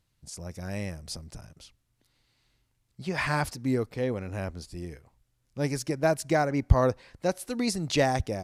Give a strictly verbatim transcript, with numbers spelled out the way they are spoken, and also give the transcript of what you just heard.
It's like I am sometimes. You have to be okay when it happens to you. Like it's that's got to be part of. That's the reason Jackass